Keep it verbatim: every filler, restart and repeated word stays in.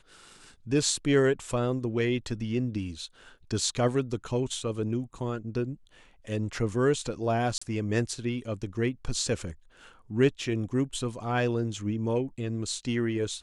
This spirit found the way to the Indies, discovered the coasts of a new continent, and traversed at last the immensity of the great Pacific, rich in groups of islands remote and mysterious,